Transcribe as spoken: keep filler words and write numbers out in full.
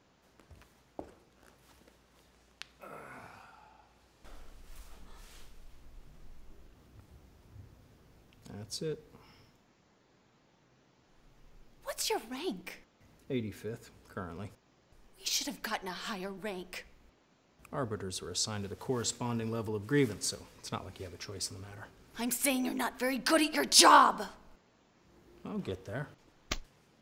That's it. What's your rank? eighty-fifth, currently. We should have gotten a higher rank. Arbiters are assigned to the corresponding level of grievance, so it's not like you have a choice in the matter. I'm saying you're not very good at your job! I'll get there.